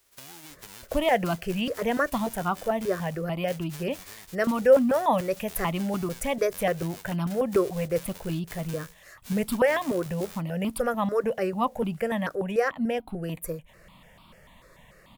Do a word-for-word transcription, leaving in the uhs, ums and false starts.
Kuri andu akiri aria matahotaga kwaria handu hari andu ingi na mundu no oneke tari mundu utendete andu kana mundu wendete kwĩikaria. Mitugo ya mundu onayo nĩ ĩtũmaga mundu aigua kũringana na uria mekuĩte.